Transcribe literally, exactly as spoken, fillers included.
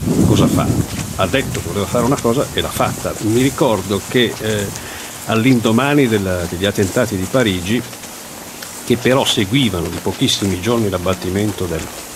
cosa fa? Ha detto che voleva fare una cosa e l'ha fatta. Mi ricordo che eh, all'indomani del, degli attentati di Parigi, che però seguivano di pochissimi giorni l'abbattimento del,